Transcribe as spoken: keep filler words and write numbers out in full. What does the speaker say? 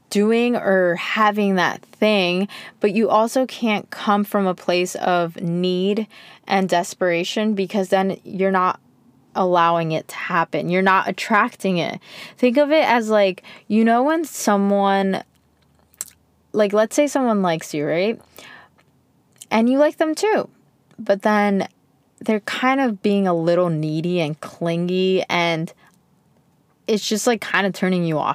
doing or having that thing, but you also can't come from a place of need and desperation, because then you're not allowing it to happen. You're not attracting it. Think of it as like, you know, when someone, like, let's say someone likes you, right? And you like them too, but then they're kind of being a little needy and clingy, and it's just like kind of turning you off